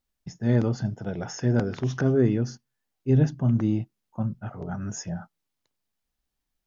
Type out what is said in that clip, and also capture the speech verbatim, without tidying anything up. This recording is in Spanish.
mis dedos entre la seda de sus cabellos, y respondí con arrogancia: